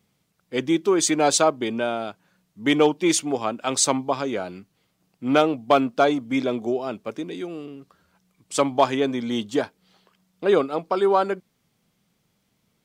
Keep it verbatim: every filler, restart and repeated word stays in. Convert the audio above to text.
Eh dito ay sinasabi na binautismuhan ang sambahayan ng Bantay Bilangguan, pati na yung sambahayan ni Lydia. Ngayon, ang paliwanag